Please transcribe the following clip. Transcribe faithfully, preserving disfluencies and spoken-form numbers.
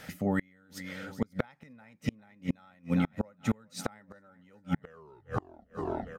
four years was back in nineteen ninety-nine when you brought George Steinbrenner and Yogi Berra.